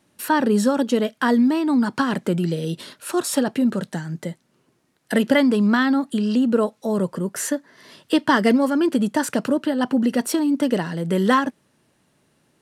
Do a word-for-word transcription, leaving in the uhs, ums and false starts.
far risorgere almeno una parte di lei, forse la più importante. Riprende in mano il libro Horcrux e paga nuovamente di tasca propria la pubblicazione integrale dell'arte